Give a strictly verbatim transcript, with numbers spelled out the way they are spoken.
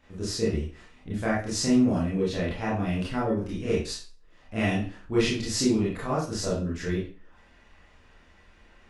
the city, in fact the same one in which I had had my encounter with the apes, and, wishing to see what had caused the sudden retreat,